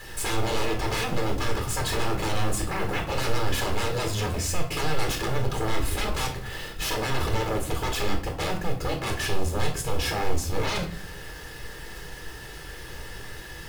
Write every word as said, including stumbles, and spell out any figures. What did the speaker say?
היחסות שלנו לסיכון הגרפות שעבר גז ג'י וי סי קרן להשקעה בתחומי פינטק שבין החברות המצליחות של טיפלתי, טריפ אקשנס, נקסט אנד שיינס ועוד